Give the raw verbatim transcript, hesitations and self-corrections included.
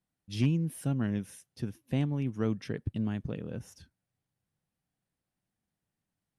Gene Summers to the Family Road Trip in my playlist.